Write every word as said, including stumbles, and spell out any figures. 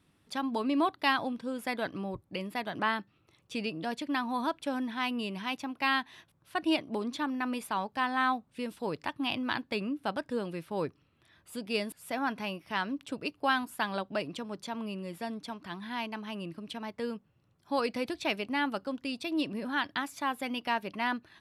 một trăm bốn mươi mốt ca ung thư giai đoạn một đến giai đoạn ba, chỉ định đo chức năng hô hấp cho hơn hai nghìn hai trăm ca, phát hiện bốn trăm năm mươi sáu ca lao, viêm phổi tắc nghẽn mãn tính và bất thường về phổi. Dự kiến sẽ hoàn thành khám chụp X-quang sàng lọc bệnh cho một trăm nghìn người dân trong tháng hai năm hai nghìn không trăm hai mươi tư. Hội Thầy thuốc trẻ Việt Nam và công ty trách nhiệm hữu hạn AstraZeneca Việt Nam